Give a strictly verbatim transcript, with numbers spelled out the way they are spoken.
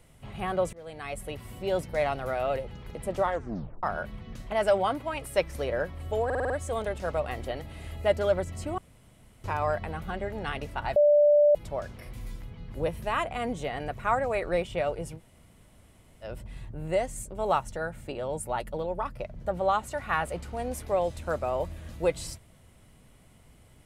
Handles really nicely, feels great on the road. It, it's a dry car. It has a one point six liter four-cylinder turbo engine that delivers two hundred power and one hundred ninety-five torque. With that engine, the power to weight ratio is this Veloster feels like a little rocket. The Veloster has a twin scroll turbo, which